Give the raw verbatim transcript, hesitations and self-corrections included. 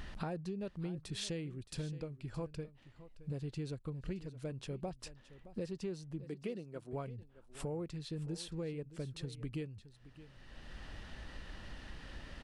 I do not mean to say, returned Don Quixote, that it is a complete adventure, but that it is the beginning of one, for it is in this way adventures begin.